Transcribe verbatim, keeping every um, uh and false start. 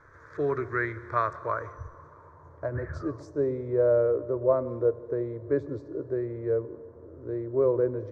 four degree pathway. And it's it's the uh, the one that the business the uh, the World Energy